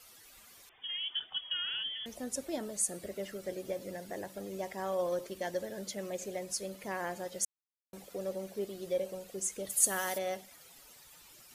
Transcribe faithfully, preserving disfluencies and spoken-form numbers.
Nel senso, poi a me è sempre piaciuta l'idea di una bella famiglia caotica, dove non c'è mai silenzio in casa, c'è sempre qualcuno con cui ridere, con cui scherzare.